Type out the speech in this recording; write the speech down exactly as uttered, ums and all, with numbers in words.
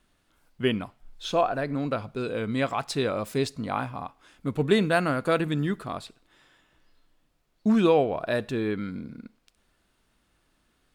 vinder, så er der ikke nogen, der har bedre, mere ret til at feste, end jeg har. Men problemet er, når jeg gør det ved Newcastle. Udover at, øh,